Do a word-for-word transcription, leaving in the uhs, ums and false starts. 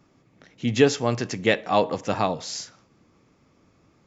He just wanted to get out of the house.